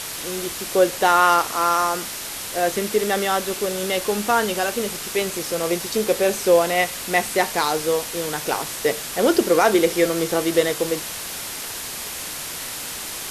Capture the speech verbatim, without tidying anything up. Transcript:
in difficoltà, a eh, sentirmi a mio agio con i miei compagni, che alla fine, se ci pensi, sono venticinque persone messe a caso in una classe. È molto probabile che io non mi trovi bene con